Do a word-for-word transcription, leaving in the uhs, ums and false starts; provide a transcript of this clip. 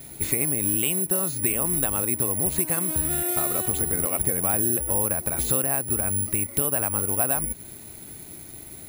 F M lentos de Onda Madrid Todo Música. Abrazos de Pedro García de Val, hora tras hora, durante toda la madrugada.